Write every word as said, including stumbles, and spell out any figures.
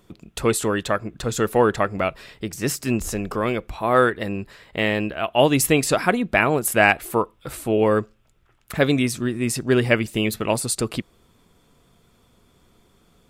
Toy Story talking Toy Story four, we're talking about existence and growing apart and and all these things. So how do you balance that for for having these re- these really heavy themes, but also still keep